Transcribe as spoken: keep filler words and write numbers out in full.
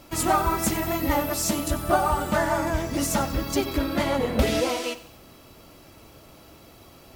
These roads here they never seem to fall. There's some predicament and we ain't